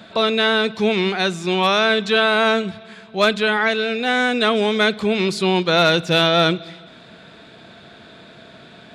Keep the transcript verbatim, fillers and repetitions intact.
خلقناكم أزواجا وجعلنا نومكم سباتا